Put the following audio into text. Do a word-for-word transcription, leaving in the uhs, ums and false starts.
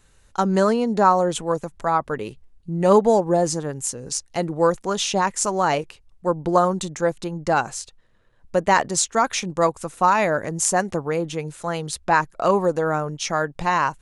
A million dollars worth of property, noble residences, and worthless shacks alike were blown to drifting dust. But that destruction broke the fire and sent the raging flames back over their own charred path